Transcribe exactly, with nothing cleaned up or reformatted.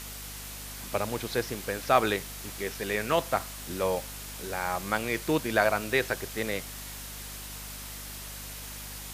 para muchos es impensable y que se le nota lo, la magnitud y la grandeza que tiene